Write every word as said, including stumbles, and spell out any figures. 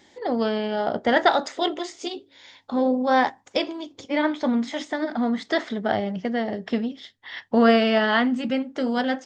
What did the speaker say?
وتلاتة أطفال بُصّي، هو ابني الكبير عنده تمنتاشر سَنة، هو مش طفل بقى يعني كده كبير، وعندي بنت وولد